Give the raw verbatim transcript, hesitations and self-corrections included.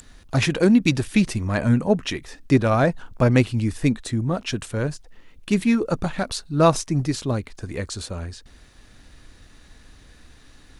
I should only be defeating my own object, did I, by making you think too much at first, give you a perhaps lasting dislike to the exercise.